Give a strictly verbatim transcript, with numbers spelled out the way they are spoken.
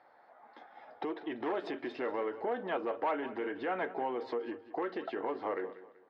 Тут і досі після Великодня запалюють дерев'яне колесо і котять його згори.